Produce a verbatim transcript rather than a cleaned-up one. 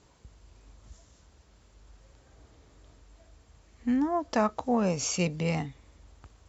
ну такое себе